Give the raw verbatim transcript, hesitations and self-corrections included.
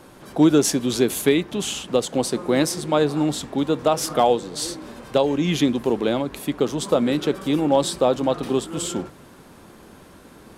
Cuida-se dos efeitos, das consequências, mas não se cuida das causas, da origem do problema, que fica justamente aqui no nosso estado de Mato Grosso do Sul.